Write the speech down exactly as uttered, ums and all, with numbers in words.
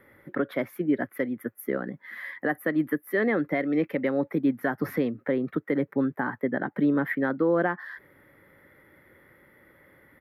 processi di razzializzazione. Razzializzazione è un termine che abbiamo utilizzato sempre in tutte le puntate, dalla prima fino ad ora,